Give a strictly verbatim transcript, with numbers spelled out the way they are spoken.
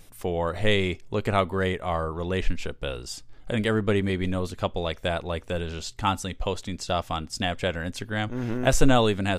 for, hey, look at how great our relationship is. I think everybody maybe knows a couple like that, like that is just constantly posting stuff on Snapchat or Instagram. Mm-hmm. S N L even has